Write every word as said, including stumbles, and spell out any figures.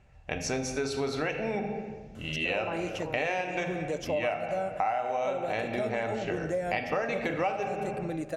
And since this was written, yep, and yeah, Iowa and New Hampshire. And Bernie could run the